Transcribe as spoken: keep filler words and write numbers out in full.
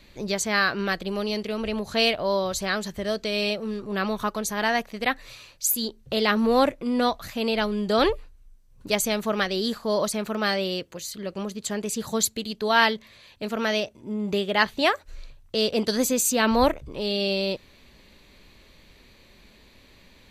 ya sea matrimonio entre hombre y mujer o sea un sacerdote, un, una monja consagrada, etcétera, si el amor no genera un don, ya sea en forma de hijo o sea en forma de, pues lo que hemos dicho antes, hijo espiritual, en forma de, de gracia, eh, entonces ese amor... Eh,